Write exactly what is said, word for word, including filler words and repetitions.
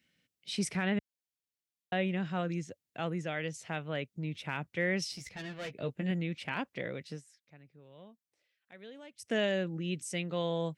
she's kind of, uh, you know, how these all these artists have like new chapters. She's kind of like opened a new chapter, which is kind of cool. I really liked the lead single